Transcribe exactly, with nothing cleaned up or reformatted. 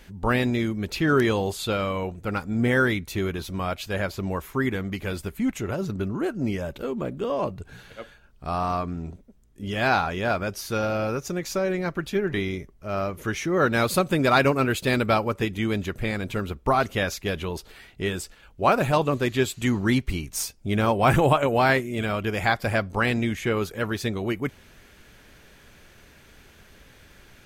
brand new material, so they're not married to it as much. They have some more freedom because the future hasn't been written yet. Oh my God. Yep. Um, yeah, yeah, that's uh, that's an exciting opportunity uh, for sure. Now, something that I don't understand about what they do in Japan in terms of broadcast schedules is why the hell don't they just do repeats? You know, why, why, why, you know, do they have to have brand new shows every single week? Which